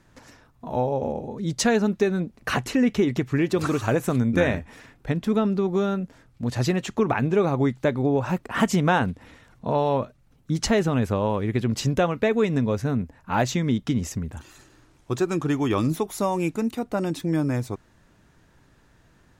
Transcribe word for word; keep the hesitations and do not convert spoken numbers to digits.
어, 이 차 예선 때는 가틸리케 이렇게 불릴 정도로 잘했었는데 네. 벤투 감독은 뭐 자신의 축구를 만들어 가고 있다고 하, 하지만 어, 이 차 예선에서 이렇게 좀 진땀을 빼고 있는 것은 아쉬움이 있긴 있습니다. 어쨌든 그리고 연속성이 끊겼다는 측면에서